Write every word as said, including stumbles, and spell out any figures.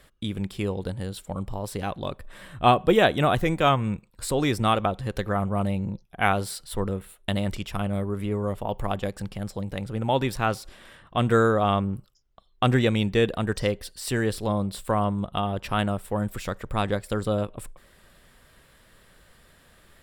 even-keeled in his foreign policy outlook. Uh, but yeah, you know, I think um, Soli is not about to hit the ground running as sort of an anti-China reviewer of all projects and canceling things. I mean, the Maldives has, under um, under Yamin, did undertake serious loans from uh, China for infrastructure projects. There's a, a